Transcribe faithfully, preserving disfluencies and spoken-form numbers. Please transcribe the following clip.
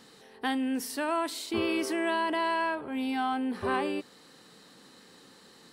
And so she's run out on high.